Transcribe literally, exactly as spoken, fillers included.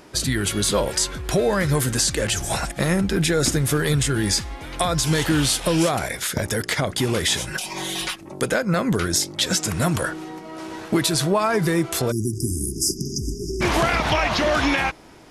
last year's results, poring over the schedule, and adjusting for injuries, odds makers arrive at their calculation. But that number is just a number, which is why they play the games. Grabbed by Jordan.